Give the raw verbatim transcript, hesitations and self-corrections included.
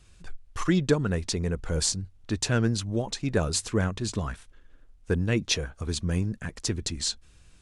predominating in a person determines what he does throughout his life, the nature of his main activities.